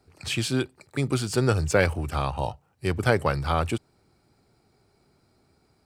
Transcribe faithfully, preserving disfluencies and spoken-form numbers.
其实并不是真的很在乎他哈，也不太管他，就